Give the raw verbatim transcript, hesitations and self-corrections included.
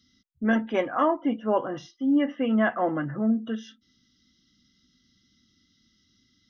Men kin altyd wol in stie fine om in hûn te.